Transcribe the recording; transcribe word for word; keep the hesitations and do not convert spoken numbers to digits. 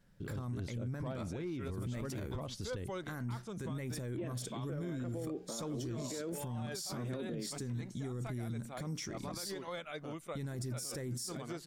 become a, a member of NATO, across the state. And that NATO yes, must remove couple, uh, soldiers from southeastern European countries. United States